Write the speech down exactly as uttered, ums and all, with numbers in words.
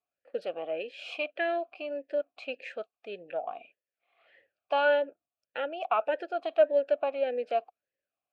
খুঁজে বেড়াই সেটাও কিন্তু ঠিক সত্যি নয়। তা আমি আপাতত যেটা বলতে পারি আমি যা